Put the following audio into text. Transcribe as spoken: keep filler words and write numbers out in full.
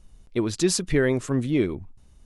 It was disappearing from view.